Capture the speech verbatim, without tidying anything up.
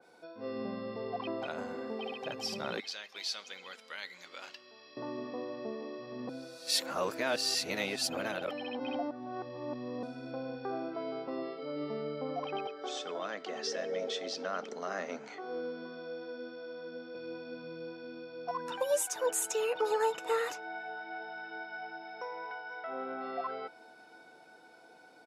Uh, that's not exactly something worth bragging about. Skalka siinä just noinado. So I guess that means she's not lying. Please don't stare at me like that.